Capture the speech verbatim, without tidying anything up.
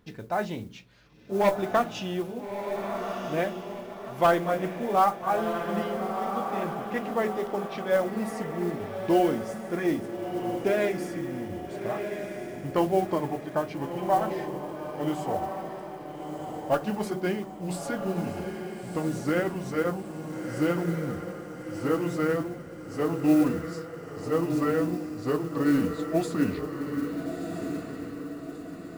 tá, gente? O aplicativo, né, vai manipular a linha do tempo. O que, que vai ter quando tiver um segundo, dois, três, dez segundos, tá? Então, voltando para o aplicativo aqui embaixo, olha só. Aqui você tem o segundo. Então, zero zero zero um, zero zero zero dois, zero zero zero três, ou seja,